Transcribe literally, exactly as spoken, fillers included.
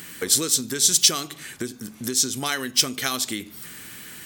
Listen, this is Chunk. This, this is Myron Chunkowski.